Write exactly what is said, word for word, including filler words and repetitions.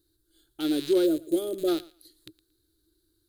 Anajua ya kwamba